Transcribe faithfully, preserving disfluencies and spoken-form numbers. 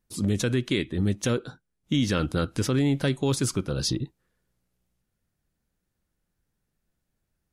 めっちゃでけえってめっちゃいいじゃんってなって、それに対抗して作ったらしい。